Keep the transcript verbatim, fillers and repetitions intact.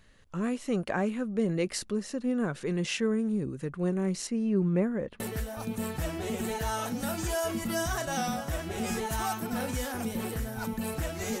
I think I have been explicit enough in assuring you that when I see you merit